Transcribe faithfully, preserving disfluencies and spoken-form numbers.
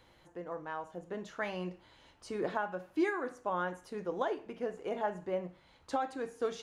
or mouse has been trained to have a fear response to the light because it has been taught to associate